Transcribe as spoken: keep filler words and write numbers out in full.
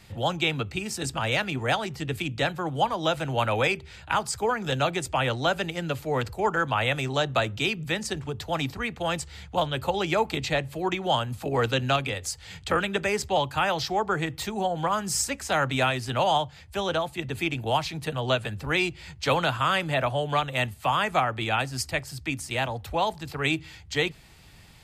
One game apiece as Miami rallied to defeat Denver one eleven to one oh eight, outscoring the Nuggets by eleven in the fourth quarter. Miami led by Gabe Vincent with twenty-three points, while Nikola Jokic had forty-one for the Nuggets. Turning to baseball, Kyle Schwarber hit two home runs, six R B Is in all. Philadelphia defeating Washington eleven three. Jonah Heim had a home run and five R B Is as Texas beat Seattle twelve to three. Jake